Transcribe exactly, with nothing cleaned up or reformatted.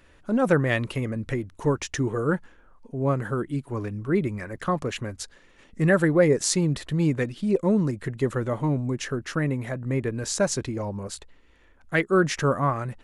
Another man came and paid court to her, one her equal in breeding and accomplishments. In every way it seemed to me that he only could give her the home which her training had made a necessity almost. I urged her on,